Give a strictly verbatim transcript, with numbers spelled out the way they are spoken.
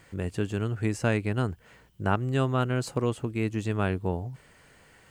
맺어주는 회사에게는 남녀만을 서로 소개해 주지 말고